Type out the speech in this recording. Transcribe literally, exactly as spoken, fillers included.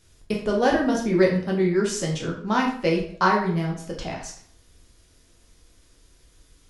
If the letter must be written under your censure, my faith, I renounce the task.